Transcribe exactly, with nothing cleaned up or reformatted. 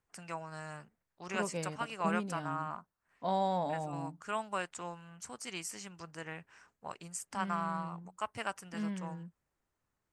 같은 경우는 우리가 그러게, 직접 나도 하기가 고민이야. 어렵잖아. 어, 그래서 어. 그런 거에 좀 소질이 있으신 분들을 뭐 인스타나 뭐 음, 카페 같은 데서 좀 음.